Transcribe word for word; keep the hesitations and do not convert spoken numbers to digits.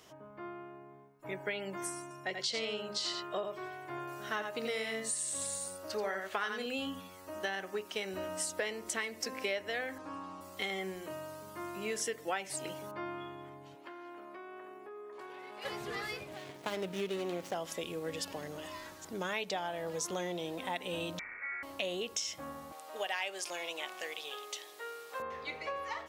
It brings a change of happiness to our family, that we can spend time together and use it wisely. Find the beauty in yourself that you were just born with. My daughter was learning at age eight what I was learning at thirty-eight. You think that?